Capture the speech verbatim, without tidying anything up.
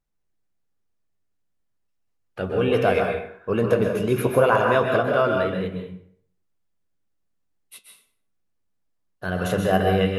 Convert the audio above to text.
طب قول لي طيب، قول لي انت بتليك في الكرة العالمية والكلام ده ولا ايه الدنيا؟ انا بشجع الريال.